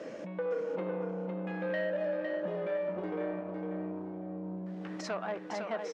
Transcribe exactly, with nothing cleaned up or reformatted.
So I, I so have I,